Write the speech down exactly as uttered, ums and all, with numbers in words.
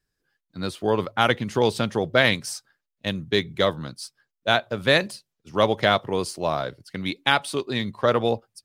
in this world of out-of-control central banks and big governments. That event is Rebel Capitalists Live. It's going to be absolutely incredible. It's